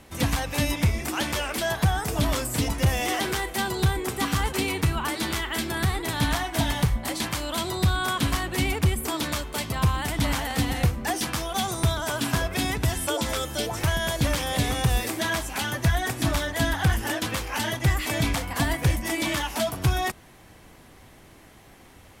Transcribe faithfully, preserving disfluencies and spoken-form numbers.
يا حبيبي عالنعمة أبوس يديك نعمة الله أنت حبيبي وعالنعمة أنا أشكر الله حبيبي سلطك عليك أشكر الله حبيبي سلطك عليك الناس عادات وأنا أحبك عادتي أحبك عادتي يا حبك